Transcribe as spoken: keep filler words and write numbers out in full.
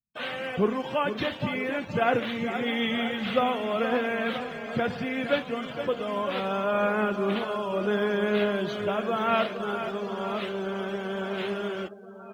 رو خاک تیر سرمیزاره کسی به جز خدا از حالش خبر نداره.